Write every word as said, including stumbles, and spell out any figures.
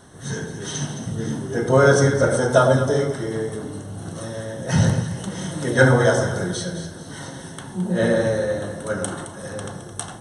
Te puedo decir perfectamente que, eh, que yo no voy a hacer previsiones. Eh, bueno,